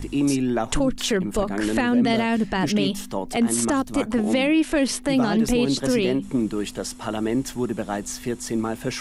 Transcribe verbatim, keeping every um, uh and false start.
torture book found that out about me and stopped it the very first thing on page three.